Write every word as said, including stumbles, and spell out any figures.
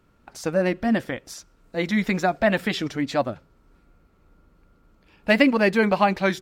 So they're their benefits. They do things that are beneficial to each other. They think what they're doing behind closed